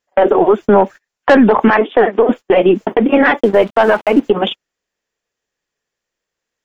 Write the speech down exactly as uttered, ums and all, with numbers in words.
د اوس نو تل دښمن شل دوست لري. په دې نه چې زید فضا فرید مش